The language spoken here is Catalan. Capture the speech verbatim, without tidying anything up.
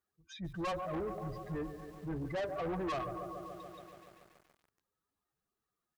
situat a un costell dedicat a l'olivar.